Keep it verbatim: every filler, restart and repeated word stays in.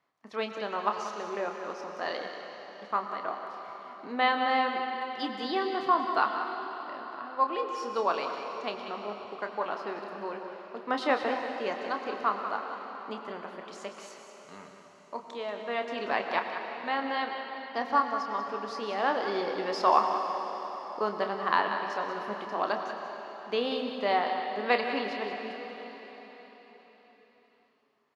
Jag tror inte det är någon vassle och löp och sånt där i, i Fanta idag. Men eh, idén med Fanta eh, var väl inte så dålig, tänker man på Coca-Colas huvudkontor. Och man köper rättigheterna till Fanta nittonhundrafyrtiosex mm. och eh, börjar tillverka. Men eh, den Fanta som man producerar i U S A under den här, liksom under fyrtiotalet, det är inte, det är väldigt skiljer väldigt mycket